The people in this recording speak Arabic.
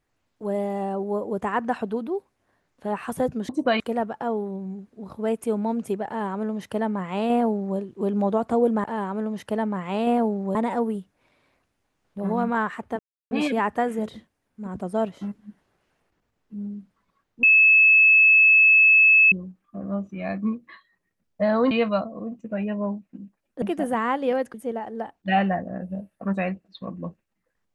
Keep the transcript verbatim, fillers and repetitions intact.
و... و... وتعدى حدوده. فحصلت طيب. مشكلة بقى و... واخواتي ومامتي بقى عملوا مشكلة معاه وال... والموضوع طول معاه، عملوا مشكلة معاه وانا قوي. وهو مم. ما حتى مش ايه. يعتذر، ما اعتذرش. مم. مم. خلاص يعني. آه، وانت طيبة وانت طيبة وفي كده كده. تزعلي يا واد، كنت لا لا. لا لا لا لا، ما زعلتش والله.